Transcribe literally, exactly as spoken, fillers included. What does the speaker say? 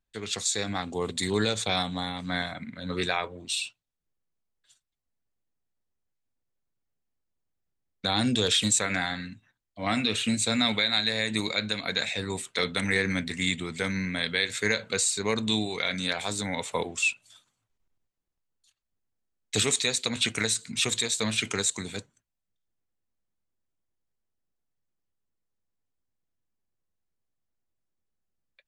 مشاكل شخصية مع جوارديولا فما ما ما ما بيلعبوش. ده عنده عشرين سنة يا عم. هو عنده عشرين سنة وباين عليه هادي، وقدم أداء حلو في قدام ريال مدريد وقدام باقي الفرق، بس برضه يعني الحظ ما وفقوش. انت شفت يا اسطى ماتش الكلاسيكو؟ شفت يا اسطى ماتش الكلاسيكو اللي فات؟